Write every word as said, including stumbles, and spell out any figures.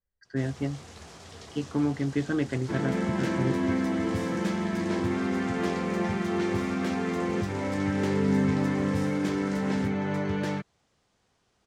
estoy haciendo. Y como que empiezo a mecanizar las cosas solitas.